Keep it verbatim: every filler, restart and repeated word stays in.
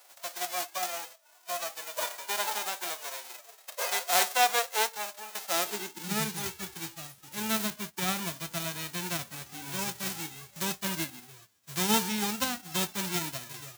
तकरीबन पंद्रह चौदह किलोमीटर तेरह चौदह किलो करेंगे। आहिस्ता पे एक अंकुल के साथ जी मेरे को सुतरी साथ इन्ना दा कोई प्यार मोहब्बत वाला रेट इंदा अपना की दो पंजी दो पंजी दो भी हुंदा दो पंजी हुंदा